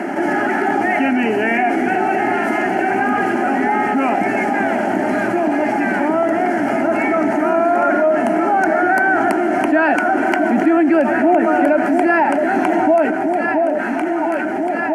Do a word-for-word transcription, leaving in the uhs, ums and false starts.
Give me that. Good. You're doing good. Point. Get up to Zach.